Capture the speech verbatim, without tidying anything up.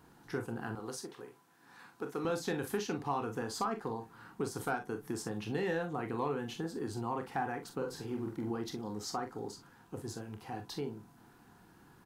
driven analytically. But the most inefficient part of their cycle was the fact that this engineer, like a lot of engineers, is not a C A D expert, so he would be waiting on the cycles of his own C A D team.